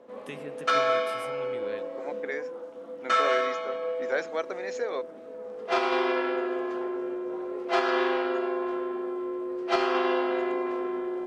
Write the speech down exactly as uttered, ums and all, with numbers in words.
Hay gente con muchísimo nivel. ¿Cómo crees? Nunca lo había visto. ¿Y sabes jugar también ese o...?